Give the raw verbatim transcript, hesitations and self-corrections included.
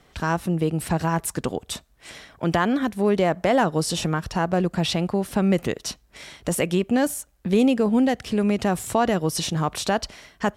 Strafen wegen Verrats gedroht. Und dann hat wohl der belarussische Machthaber Lukaschenko vermittelt. Das Ergebnis: Wenige hundert Kilometer vor der russischen Hauptstadt hat